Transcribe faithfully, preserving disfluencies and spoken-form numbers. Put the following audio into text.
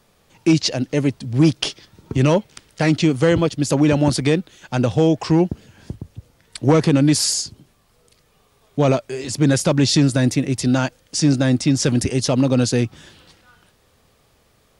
each and every week, you know. Thank you very much, Mister William, once again, and the whole crew working on this. Well, uh, it's been established since nineteen eighty-nine, since nineteen seventy-eight, so I'm not going to say